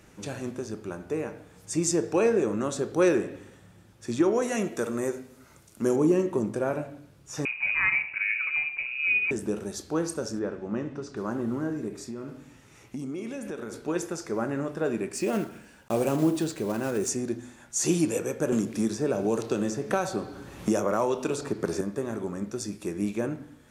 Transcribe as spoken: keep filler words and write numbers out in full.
Mucha gente se plantea, ¿sí se puede o no se puede? Si yo voy a internet, me voy a encontrar centenares de respuestas y de argumentos que van en una dirección y miles de respuestas que van en otra dirección. Habrá muchos que van a decir, sí, debe permitirse el aborto en ese caso. Y habrá otros que presenten argumentos y que digan,